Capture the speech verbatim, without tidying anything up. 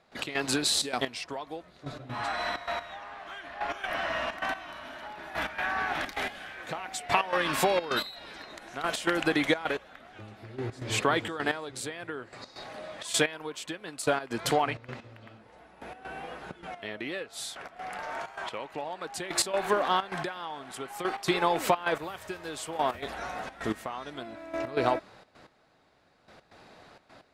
Kansas yeah. and struggled. Cox powering forward. Not sure that he got it. Stryker and Alexander sandwiched him inside the twenty. And he is. So Oklahoma takes over on downs with thirteen oh five left in this one. Who found him and really helped.